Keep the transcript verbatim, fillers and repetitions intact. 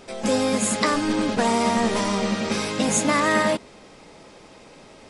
This umbrella is not